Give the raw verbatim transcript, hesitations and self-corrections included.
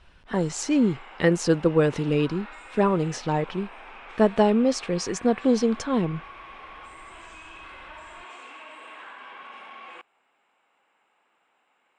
"I see," answered the worthy lady, frowning slightly, "that thy mistress is not losing time."